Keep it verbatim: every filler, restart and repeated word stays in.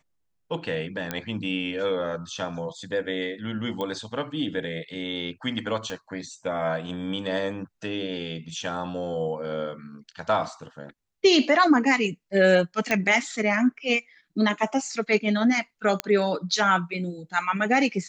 Ok, bene, quindi eh, diciamo si deve, lui, lui vuole sopravvivere e quindi però c'è questa imminente, diciamo, ehm, catastrofe. Sì, però magari eh, potrebbe essere anche una catastrofe che non è proprio già avvenuta, ma magari che